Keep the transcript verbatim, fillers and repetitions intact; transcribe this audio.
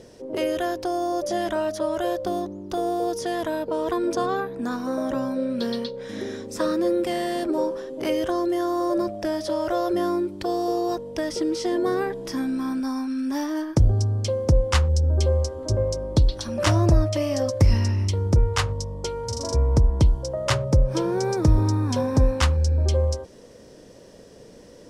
이래도 지랄 저래도 또 지랄 바람잘 날 없네. 사는 게 뭐 이러면 어때 저러면 또 어때 심심할 틈은 없네. I'm gonna be okay. 음.